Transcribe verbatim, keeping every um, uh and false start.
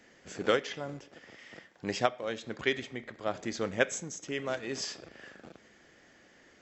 für Deutschland. Und ich habe euch eine Predigt mitgebracht, die so ein Herzensthema ist.